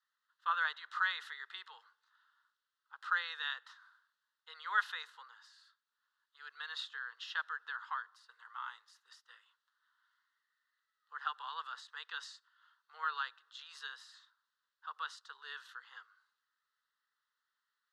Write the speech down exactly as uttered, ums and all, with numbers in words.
Father, I do pray for your people. I pray that in your faithfulness, you would minister and shepherd their hearts and their minds this day. Lord, help all of us. Make us more like Jesus. Help us to live for him.